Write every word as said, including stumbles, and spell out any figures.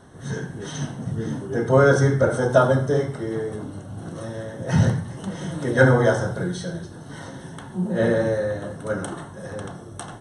Te puedo decir perfectamente que, eh, que yo no voy a hacer previsiones. Eh, bueno.